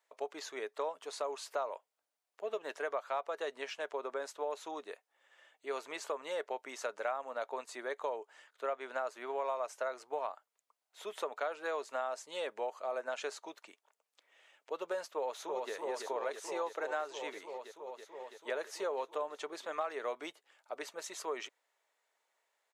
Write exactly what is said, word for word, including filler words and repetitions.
a popisuje to, čo sa už stalo. Podobne treba chápať aj dnešné podobenstvo o súde. Jeho zmyslom nie je popísať drámu na konci vekov, ktorá by v nás vyvolala strach z Boha. Sudcom každého z nás nie je Boh, ale naše skutky. Podobenstvo o súde je skôr lekciou pre nás živých. Je lekciou o tom, čo by sme mali robiť, aby sme si svoj život